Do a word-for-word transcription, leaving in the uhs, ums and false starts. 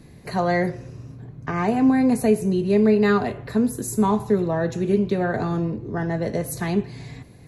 color. I am wearing a size medium right now. It comes small through large. We didn't do our own run of it this time.